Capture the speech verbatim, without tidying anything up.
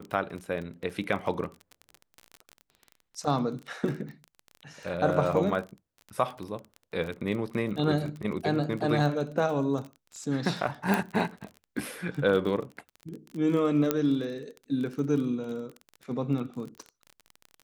بتاع الانسان فيه كام حجره؟ صعب. اربع آه هم حجر. صح بالظبط. آه، اتنين واتنين انا اتنين واتنين انا واتنين انا بيضين. هبتها والله، بس ماشي. آه، دورك. مين هو النبي اللي, اللي فضل في بطن الحوت؟